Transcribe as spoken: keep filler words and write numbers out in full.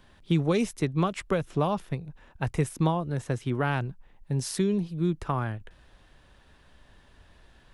He wasted much breath laughing at his smartness as he ran, and soon he grew tired.